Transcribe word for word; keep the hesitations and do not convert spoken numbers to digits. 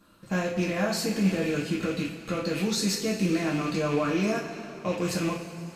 Θα επηρεάσει την περιοχή πρωτευούσης και τη Νέα Νότια Ουαλία, όπου η θερμοκρασία